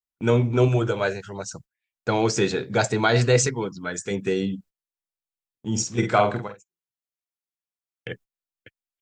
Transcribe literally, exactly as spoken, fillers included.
Não, não muda mais a informação. Então, ou seja, gastei mais de dez segundos, mas tentei explicar o que pode ser.